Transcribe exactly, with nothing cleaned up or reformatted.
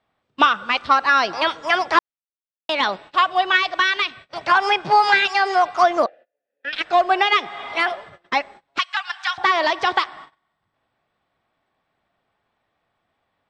mà mày thọt ơi nhom nhom thọt rồi thọt mùi mai của ba này thọt mùi pua mai nhom nó coi ngủ à con mùi nói này nhom hay con mình cho ta là lấy cho ta